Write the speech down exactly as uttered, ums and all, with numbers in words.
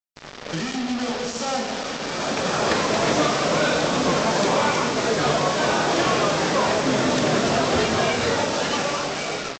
Ligne numéro cinq.